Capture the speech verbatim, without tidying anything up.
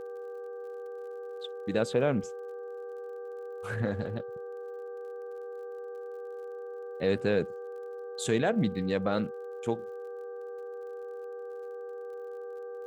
Bir daha söyler misin? Evet, evet. Söyler miydin ya, ben çok